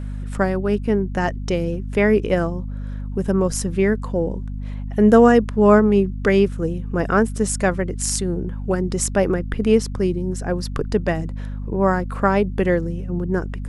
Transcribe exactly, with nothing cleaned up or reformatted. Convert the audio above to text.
for I awakened that day very ill with a most severe cold, and though I bore me bravely, my aunts discovered it soon, when, despite my piteous pleadings, I was put to bed, where I cried bitterly and would not be